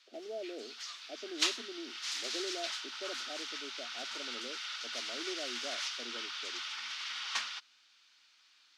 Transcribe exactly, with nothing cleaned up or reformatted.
ఖల్వాలో అతని ఓటమిని మొఘలుల ఉత్తర భారతదేశ ఆక్రమణలో ఒక మైలురాయిగా పరిగణించారు.